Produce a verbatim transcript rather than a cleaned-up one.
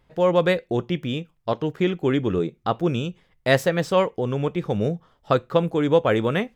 এপৰ বাবে OTP autofill কৰিবলৈ আপুনি এছ.এম.এছ.ৰ অনুমতিসমূহ সক্ষম কৰিব পাৰিবনে